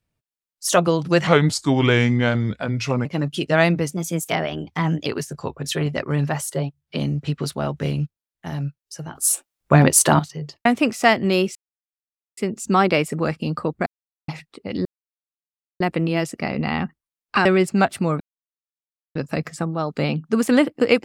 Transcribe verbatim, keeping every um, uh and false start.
struggled with homeschooling and, and trying to kind of keep their own businesses going. Um, it was the corporates really that were investing in people's well-being. Um, so that's where it started. I think certainly since my days of working in corporate, eleven years ago now, uh, there is much more of a focus on well-being. There was a little, it